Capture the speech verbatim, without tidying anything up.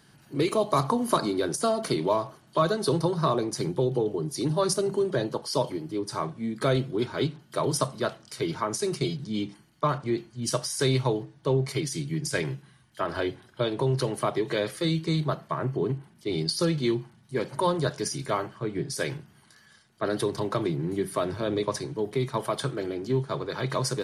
美國白宮發言人沙奇話，拜登總統下令情報部門展開新冠病毒溯源調查，預計會喺九十日期限星期二八月二十四號到期時完成。但係向公眾發表嘅非機密版本仍然需要若干日嘅時間去完成。拜登總統今年五月份向美國情報機構發出命令，要求佢哋喺九十日